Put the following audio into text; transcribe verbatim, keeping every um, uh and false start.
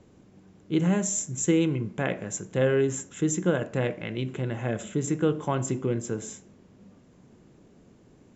it has the same impact as a terrorist physical attack and it can have physical consequences